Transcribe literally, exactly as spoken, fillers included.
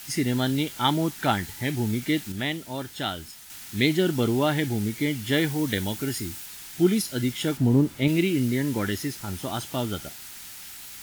सिनेमांनी Amod can't hey भुमिकेंत man or Charles, major Barua हे भुमिकेंत जय हो democracy, police अधीक्षक म्हणून एंग्री इंडियन गॉडेसेस हांचो आस्पाव जाता.